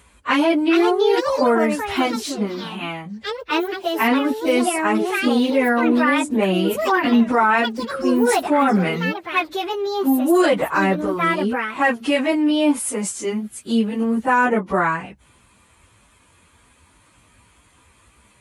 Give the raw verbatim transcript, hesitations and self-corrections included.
I had nearly a quarter's pension in hand, and with this, and with this I feed Arwena's maid and bribe the queen's foreman, who would, I believe, have given me assistance even without a bribe.